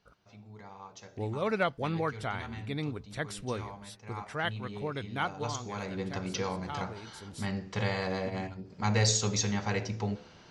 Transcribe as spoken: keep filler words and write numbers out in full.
We'll load it up one more time, beginning with Tex Williams, with a track recorded not long after diventavi geometra, mentre adesso bisogna fare tipo un